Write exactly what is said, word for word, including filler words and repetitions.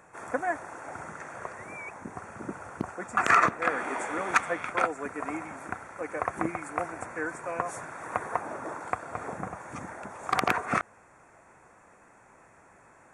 Come here. Wait till you see her hair. It's really tight curls, like an eighties, like an eighties woman's hairstyle.